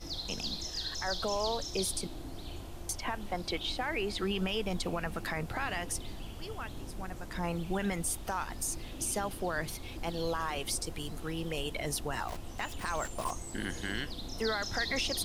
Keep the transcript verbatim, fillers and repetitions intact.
Our goal is to have vintage saris remade into one-of-a-kind products. We want these one-of-a-kind women's thoughts, self-worth, and lives to be remade as well. That's powerful. Mm-hmm. Through our partnerships